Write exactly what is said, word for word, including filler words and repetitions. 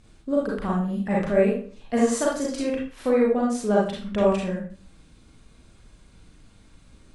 Look upon me, I pray, as a substitute for your once loved daughter.